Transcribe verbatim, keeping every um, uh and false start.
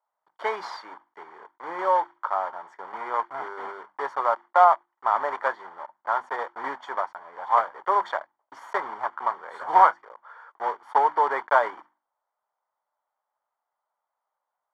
ケイシーっていうニューヨーカーなんですけど、ニューヨークで育った、まあ、アメリカ人の男性 YouTuber さんがいらっしゃって、はい、登録者せんにひゃくまんぐらいいらっしゃるんですけど、もう相当でかい